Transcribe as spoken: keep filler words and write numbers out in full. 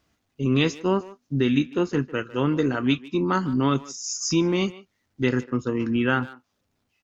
En estos delitos el perdón de la víctima no exime de responsabilidad.